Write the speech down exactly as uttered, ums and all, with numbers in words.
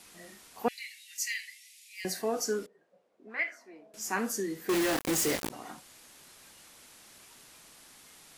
Prøv at fortælle jeres fortid, mens vi samtidig følger en serie.